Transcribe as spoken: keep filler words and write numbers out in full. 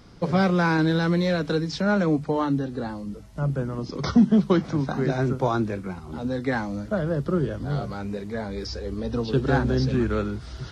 Farla nella maniera tradizionale un po' underground. Vabbè, non lo so, come vuoi tu questo. Un po' underground. Underground. Vai, vai, proviamo. No, ma underground deve essere metropolitano. Ci prende in giro adesso.